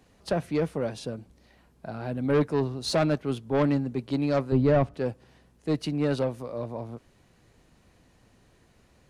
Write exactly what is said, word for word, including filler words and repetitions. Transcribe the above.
tough year for us. Um, I had a miracle son that was born in the beginning of the year after thirteen years of, of, of